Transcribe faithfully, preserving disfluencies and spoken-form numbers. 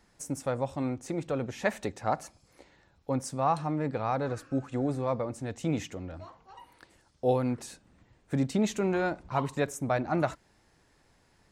letzten zwei Wochen ziemlich dolle beschäftigt hat. Und zwar haben wir gerade das Buch Josua bei uns in der Teenie-Stunde. Und für die Teenie-Stunde habe ich die letzten beiden Andachten